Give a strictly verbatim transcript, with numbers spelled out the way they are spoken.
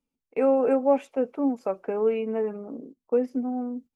Eu eu gosto de atum, só que ali na coisa não